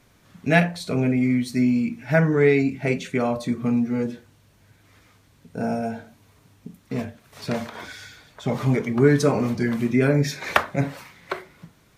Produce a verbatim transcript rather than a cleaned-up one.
Next I'm going to use the Henry H V R two hundred. Uh, yeah, so, so I can't get my words out when I'm doing videos.